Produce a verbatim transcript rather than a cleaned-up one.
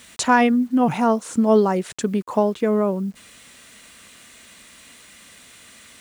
time, nor health, nor life to be called your own.